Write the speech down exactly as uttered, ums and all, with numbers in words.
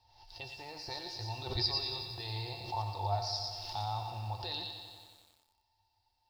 Este es el segundo episodio de Cuando vas a un motel.